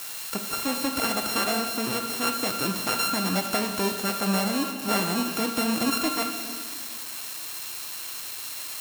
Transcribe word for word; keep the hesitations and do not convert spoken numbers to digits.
The perfect avatar for your perfect impression on the third date with the man, woman, good thing, and